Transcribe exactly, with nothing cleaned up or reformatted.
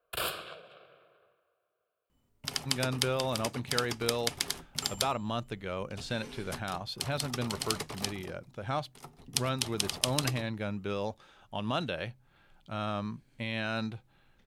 gun bill, an open carry bill, about a month ago and sent it to the House. It hasn't been referred to committee yet. The House runs with its own handgun bill on Monday, um, and